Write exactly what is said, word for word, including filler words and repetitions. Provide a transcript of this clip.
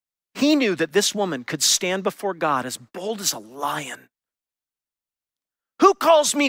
He knew that this woman could stand before God as bold as a lion. Who calls me